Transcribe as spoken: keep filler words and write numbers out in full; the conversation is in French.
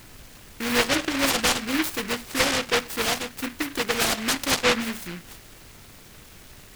Une recouvert d'arbustes et de fleurs et pétillades typiques de la Macaronésie.